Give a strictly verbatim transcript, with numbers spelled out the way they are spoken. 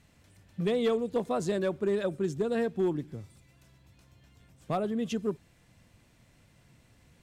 Nem eu não estou fazendo, é o, pre, é o presidente da República. Para de mentir pro